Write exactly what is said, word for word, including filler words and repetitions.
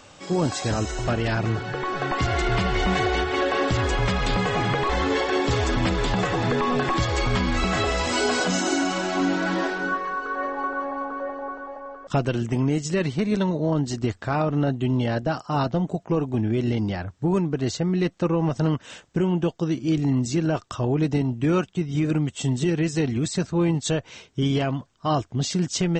Goeienaand Marianne. Qadrlı dinleyiciler, her yılın onuncu dekabrına dünyada Adam Hukukları Günü bellenýär. Bugün Birleşen Milletler Romasynyň bir bin dokuz yüz ellinji ýyla kabul eden dört yüz ýygrimi üçinji rezolýusiýasy boýunça ýam altmış ýyl çember